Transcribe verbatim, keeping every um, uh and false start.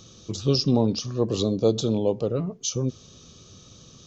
Els dos mons representats en l'òpera són